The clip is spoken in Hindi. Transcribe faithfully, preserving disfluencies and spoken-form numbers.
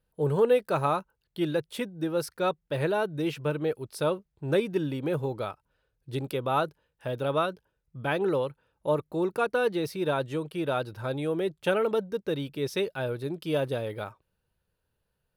उन्होंने कहा कि लच्छित दिवस का पहला देशभर में उत्सव नई दिल्ली में होगा, जिनके बाद हैदराबाद, बैंगलोर और कोलकाता जैसी राज्यों की राजधानियों में चरणबद्ध तरीके से आयोजन किया जाएगा।